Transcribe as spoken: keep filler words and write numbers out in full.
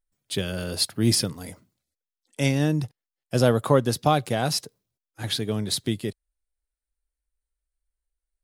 just recently. And as I record this podcast, I'm actually going to speak it